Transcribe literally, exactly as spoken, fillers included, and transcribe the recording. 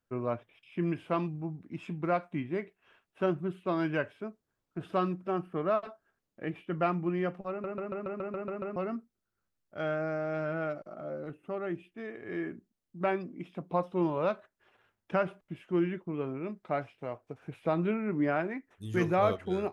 diyorlar. Şimdi sen bu işi bırak diyecek. Sen hırslanacaksın. Hırslandıktan sonra e, işte ben bunu yaparım, yaparım. Ee, sonra işte e, ben işte patron olarak ters psikoloji kullanırım. Karşı tarafta hırslandırırım yani. Ve Yok daha abi. çoğunu